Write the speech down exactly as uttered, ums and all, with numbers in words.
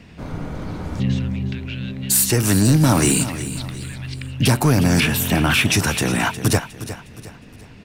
Ste vnímaví. Ďakujeme, že ste naši čitatelia. Vďa.